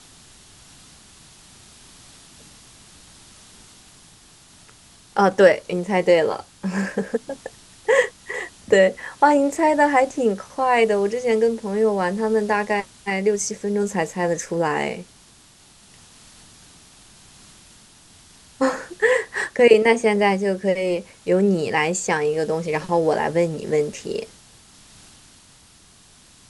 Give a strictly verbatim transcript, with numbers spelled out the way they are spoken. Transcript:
啊，对，你猜对了。对，哇，你猜的还挺快的。我之前跟朋友玩，他们大概六七分钟才猜得出来。可以，那现在就可以由你来想一个东西，然后我来问你问题。